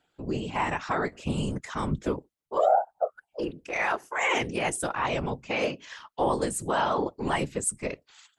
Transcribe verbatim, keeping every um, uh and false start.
we had a hurricane come through. Ooh, hey, girlfriend. Yes, yeah, so I am okay. All is well. Life is good.